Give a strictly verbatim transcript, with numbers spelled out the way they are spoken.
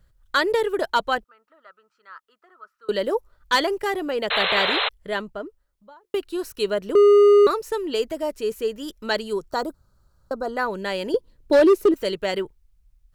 Underwood అపార్ట్మెంట్లో లభించిన ఇతర వస్తువులలో అలంకారమైన కటారి, రంపం, బార్బెక్యూ స్కివర్లు, మాంసం లేతగా చేసేది మరియు తరుగు బల్ల ఉన్నాయని పోలీసులు తెలిపారు.